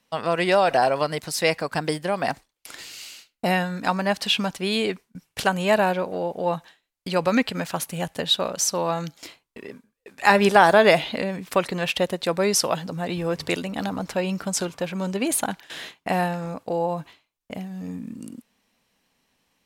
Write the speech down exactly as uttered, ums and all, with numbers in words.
vad du gör där och vad ni på Sweco kan bidra med. Ja, men eftersom att vi planerar och, och jobbar mycket med fastigheter så, så är vi lärare. Folkuniversitetet jobbar ju så, de här Y H-utbildningarna. Man tar in konsulter som undervisar. Och